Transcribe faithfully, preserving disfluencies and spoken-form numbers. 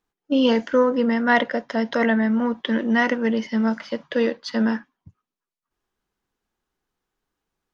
Nii ei pruugi me märgata, et oleme muutunud närvilisemaks ja tujutseme.